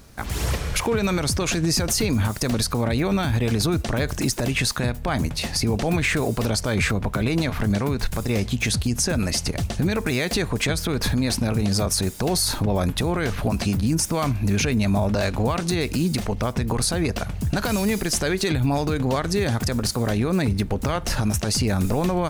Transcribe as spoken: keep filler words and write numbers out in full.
В школе номер сто шестьдесят семь Октябрьского района реализует проект «Историческая память». С его помощью у подрастающего поколения формируют патриотические ценности. В мероприятиях участвуют местные организации ТОС, волонтеры, Фонд Единства, движение «Молодая гвардия» и депутаты Горсовета. Накануне представитель «Молодой гвардии» Октябрьского района и депутат Анастасия Андронова